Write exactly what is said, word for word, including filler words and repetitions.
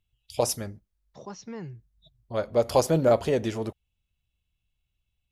Trois semaines. Trois semaines. Ouais, bah trois semaines, mais après, il y a des jours de...